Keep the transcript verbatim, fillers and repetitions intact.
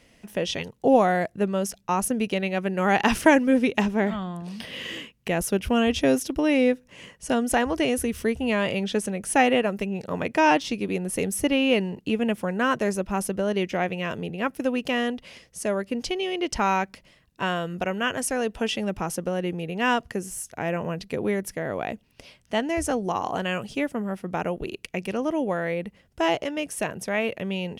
Fishing, or the most awesome beginning of a Nora Ephron movie ever. Aww. Guess which one I chose to believe. So I'm simultaneously freaking out, anxious, and excited. I'm thinking, oh my God, she could be in the same city. And even if we're not, there's a possibility of driving out and meeting up for the weekend. So we're continuing to talk, um, but I'm not necessarily pushing the possibility of meeting up because I don't want it to get weird, scare her away. Then there's a lull, and I don't hear from her for about a week. I get a little worried, but it makes sense, right? I mean,